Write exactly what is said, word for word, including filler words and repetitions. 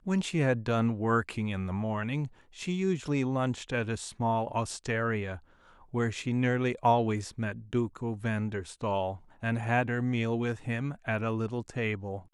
When she had done working in the morning, she usually lunched at a small osteria, where she nearly always met Duco van der Staal, and had her meal with him at a little table.